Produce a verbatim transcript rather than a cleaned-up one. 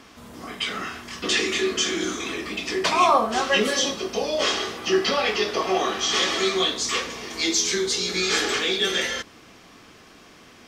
My turn. Taken two. P G thirteen. Oh, number two. You mess with the bull, you're gonna get the horns. Every Wednesday, it's True T V's main event.